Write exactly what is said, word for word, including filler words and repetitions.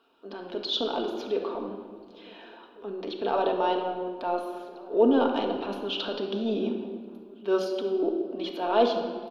Und dann wird schon alles zu dir kommen. Und ich bin aber der Meinung, dass ohne eine passende Strategie wirst du nichts erreichen.